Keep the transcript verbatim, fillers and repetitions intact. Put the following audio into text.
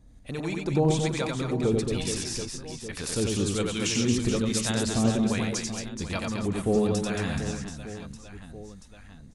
In a week the Bolshevik government will go to pieces. If the socialist revolutionaries could only stand aside and wait, the government would fall into their hands.